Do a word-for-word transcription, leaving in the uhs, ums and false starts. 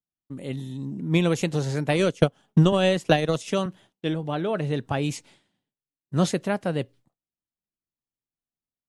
en mil novecientos sesenta y ocho no es la erosión de los valores del país. No se trata de